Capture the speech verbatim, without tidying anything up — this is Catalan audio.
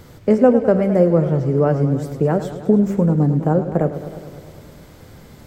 És l'abocament d'aigües residuals industrials punt fonamental per a